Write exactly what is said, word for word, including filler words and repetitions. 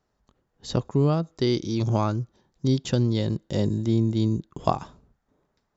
Sakura Teng Ying Hua Lee Cheng Yan and Linn in Hua